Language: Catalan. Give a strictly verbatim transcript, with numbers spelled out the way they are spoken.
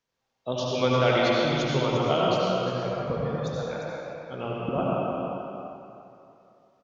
Els comentaris instrumentals també fan un paper destacat en el pla.